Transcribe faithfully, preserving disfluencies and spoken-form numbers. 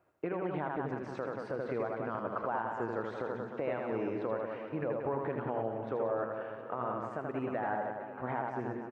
It only happens in certain socioeconomic classes or certain families or, you know, broken homes or um, somebody that perhaps is